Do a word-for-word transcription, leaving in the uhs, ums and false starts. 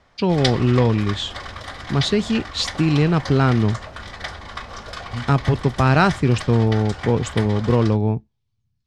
ο Λόλης μας έχει στείλει ένα πλάνο από το παράθυρο στο, στο πρόλογο